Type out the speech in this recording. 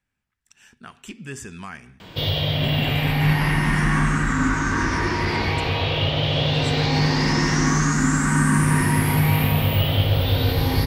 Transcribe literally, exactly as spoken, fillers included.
Now, keep this in mind.